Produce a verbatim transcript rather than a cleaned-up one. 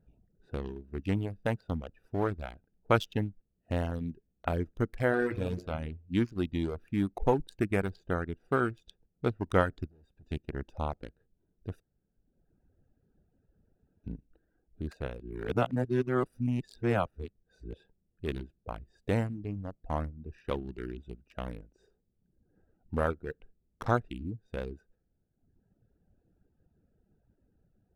So, Virginia, thanks so much for that question. And I've prepared, as I usually do, a few quotes to get us started first with regard to this particular topic. The who said, "It is by standing upon the shoulders of giants." Margaret Carty says,